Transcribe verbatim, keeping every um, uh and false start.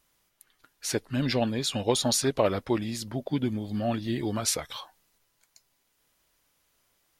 Cette même journée sont recensés par la police beaucoup de mouvements liés au massacre.